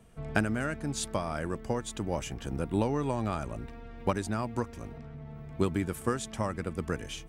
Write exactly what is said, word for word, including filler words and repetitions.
An American spy reports to Washington that Lower Long Island, what is now Brooklyn, will be the first target of the British.